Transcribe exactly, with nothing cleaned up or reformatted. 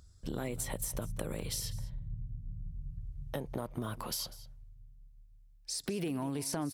Lights had stopped the race. And not Markus. Speeding only sounds